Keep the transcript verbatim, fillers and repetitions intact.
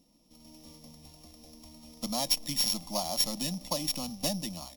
The matched pieces of glass are then placed on bending irons.